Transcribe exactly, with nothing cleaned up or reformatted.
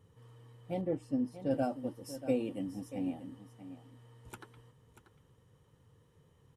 Henderson stood up with a spade in his hand.